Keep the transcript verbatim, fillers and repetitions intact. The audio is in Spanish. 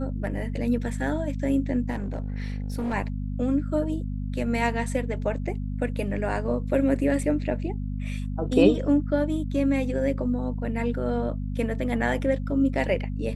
bueno, desde el año pasado estoy intentando sumar un hobby que me haga hacer deporte, porque no lo hago por motivación propia, Ok. y un hobby que me ayude como con algo que no tenga nada que ver con mi carrera. Y